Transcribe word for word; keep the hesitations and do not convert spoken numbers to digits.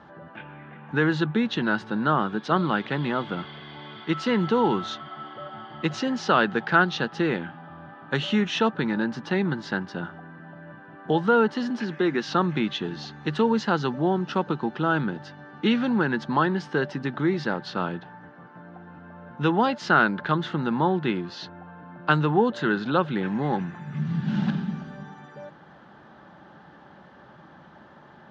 There is a beach in Astana that's unlike any other. It's indoors. It's inside the Khan Shatir, a huge shopping and entertainment center. Although it isn't as big as some beaches, it always has a warm tropical climate, even when it's minus thirty degrees outside. The white sand comes from the Maldives, and the water is lovely and warm.